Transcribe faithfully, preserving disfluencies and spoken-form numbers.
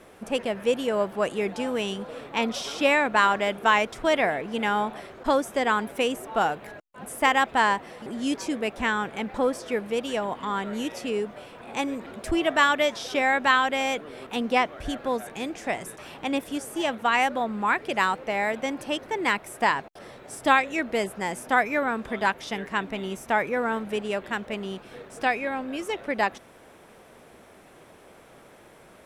Take a video of what you're doing and share about it via Twitter, you know, post it on Facebook. Set up a YouTube account and post your video on YouTube and tweet about it, share about it, and get people's interest. And if you see a viable market out there, then take the next step. Start your business, start your own production company, start your own video company, start your own music production.